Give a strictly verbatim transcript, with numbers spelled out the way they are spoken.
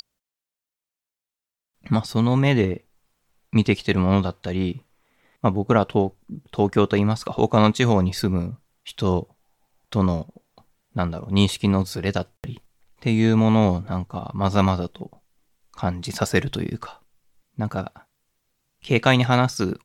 まあその目で見てきてるものだったり、まあ僕ら 東, 東京といいますか他の地方に住む人とのなんだろう認識のズレだったりっていうものをなんかまざまざと感じさせるというか、なんか軽快に話す